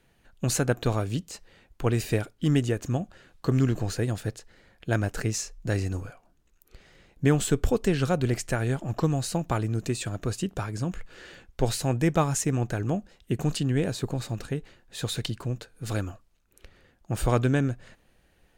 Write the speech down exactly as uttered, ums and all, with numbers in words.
On s'adaptera vite pour les faire immédiatement, comme nous le conseille en fait la matrice d'Eisenhower. Mais on se protégera de l'extérieur en commençant par les noter sur un post-it par exemple, pour s'en débarrasser mentalement et continuer à se concentrer sur ce qui compte vraiment. On fera de même